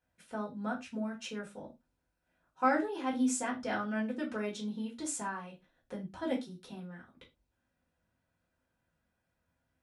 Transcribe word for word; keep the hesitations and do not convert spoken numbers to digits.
felt much more cheerful. Hardly had he sat down under the bridge and heaved a sigh than Puddocky came out.